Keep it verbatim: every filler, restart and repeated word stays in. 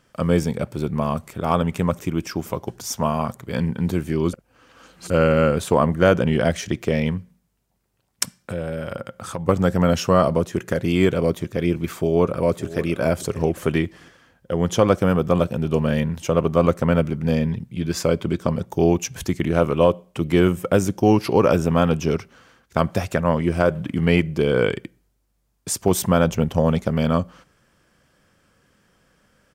amazing episode معك. العالم يمكن كتير بتشوفك وبتسمعك بإن interviews. Uh, so I'm glad and you actually came. Uh, خبرنا كمان شوي about your career, about your career before, about your career after hopefully. Uh, وإن شاء الله كمان بتضلك in the domain. إن شاء الله بتضلك كمان بلبنان. You decide to become a coach. بفتكر you have a lot to give as a coach or as a manager. كنت عم تحكي عنه you had you made uh, sports management هون كمان.